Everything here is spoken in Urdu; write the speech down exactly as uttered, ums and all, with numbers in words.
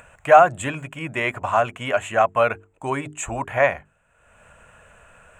کیا جلد کی دیکھ بھال کی اشیاء پر کوئی چھوٹ ہے؟